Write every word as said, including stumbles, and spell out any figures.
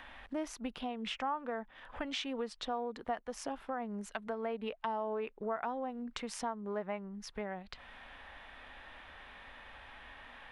This became stronger when she was told that the sufferings of the Lady Aoi were owing to some living spirit.